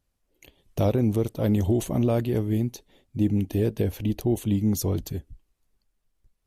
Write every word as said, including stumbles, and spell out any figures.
Darin wird eine Hofanlage erwähnt, neben der der Friedhof liegen sollte.